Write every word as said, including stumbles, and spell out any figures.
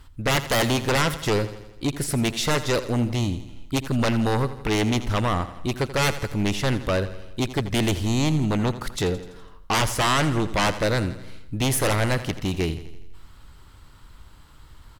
The Telegraph च इक समीक्षा च उंदी इक मनमोहक प्रेमी थमां इक घातक मिशन पर इक दिलहीन मनुक्ख च आसान रूपांतरण दी सराहना कीती गई।